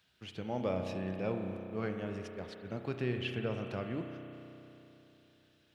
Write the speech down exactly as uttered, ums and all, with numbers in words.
Justement, bah, c'est là où on peut réunir les experts. Parce que d'un côté, je fais leurs interviews,